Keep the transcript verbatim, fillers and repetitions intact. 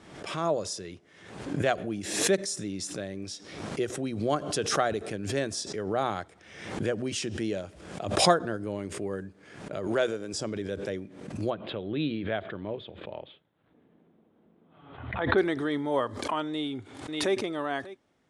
policy that we fix these things if we want to try to convince Iraq that we should be a, a partner going forward uh, rather than somebody that they want to leave after Mosul falls. I couldn't agree more. On the taking Iraq